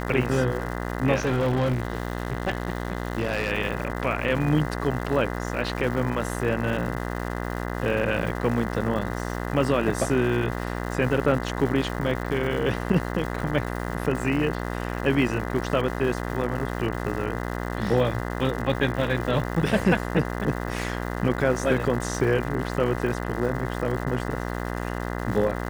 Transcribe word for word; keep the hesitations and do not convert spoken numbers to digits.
para isso. Não sei de onde. Yeah, yeah, yeah. Opa, é muito complexo. Acho que é mesmo uma cena uh, com muita nuance. Mas olha, se, se entretanto descobris como é que como é que fazias, avisa-me que eu gostava de ter esse problema no futuro, estás a ver? Boa, vou, vou tentar então. No caso olha. de acontecer, eu gostava de ter esse problema e gostava que me ajudasse. Boa.